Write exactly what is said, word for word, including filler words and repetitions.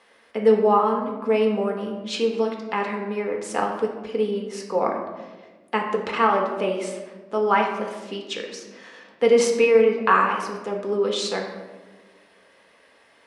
In the wan, grey morning she looked at her mirrored self with pitying scorn, at the pallid face, the lifeless features, the dispirited eyes with their bluish circle.